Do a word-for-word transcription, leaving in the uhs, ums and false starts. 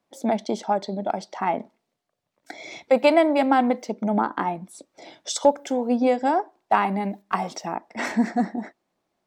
Das möchte ich heute mit euch teilen. Beginnen wir mal mit Tipp Nummer eins. Strukturiere deinen Alltag.